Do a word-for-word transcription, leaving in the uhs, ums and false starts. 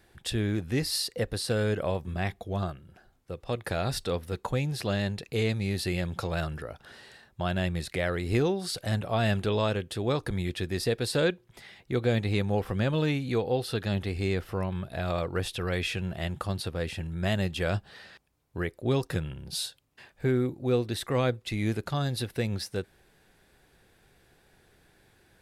to this episode of Mach one, the podcast of the Queensland Air Museum Caloundra. My name is Gary Hills, and I am delighted to welcome you to this episode. You're going to hear more from Emily. You're also going to hear from our Restoration and Conservation Manager, Rick Wilkins, who will describe to you the kinds of things that